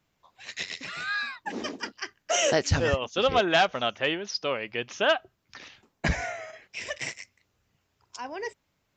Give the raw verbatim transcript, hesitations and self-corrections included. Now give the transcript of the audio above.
Let's have Phil, sit on my lap and I'll tell you a story, good sir. I want to